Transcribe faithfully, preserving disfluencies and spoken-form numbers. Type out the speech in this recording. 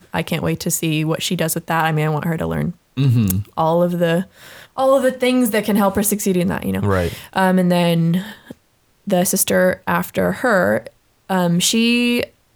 I can't wait to see what she does with that. I mean, I want her to learn mm-hmm. all of the, all of the things that can help her succeed in that, you know? Right. Um, and then the sister after her, um, she